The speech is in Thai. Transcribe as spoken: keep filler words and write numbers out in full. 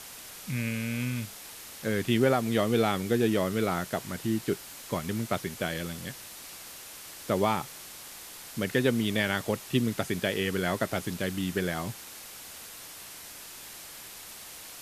อืมเออทีเวลามึงย้อนเวลามันก็จะย้อนเวลากลับมาที่จุดก่อนที่มึงตัดสินใจอะไรเงี้ยแต่ว่ามันก็จะมีในอนาคตที่มึงตัดสินใจ A ไปแล้วกับตัดสินใจ B ไปแล้ว